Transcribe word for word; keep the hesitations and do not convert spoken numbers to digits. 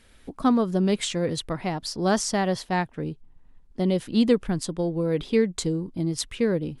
outcome of the mixture is perhaps less satisfactory than if either principle were adhered to in its purity.